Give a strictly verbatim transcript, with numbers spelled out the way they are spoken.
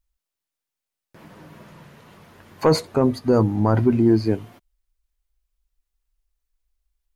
First comes the Marvellousian.